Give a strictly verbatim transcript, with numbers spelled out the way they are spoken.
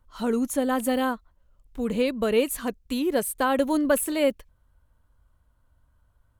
हळू चला जरा. पुढे बरेच हत्ती रस्ता अडवून बसलेत.